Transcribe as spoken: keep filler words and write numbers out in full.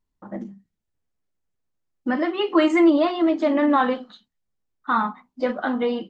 मतलब ये क्विज नहीं है, ये मैं जनरल नॉलेज। हाँ, जब अंग्रेज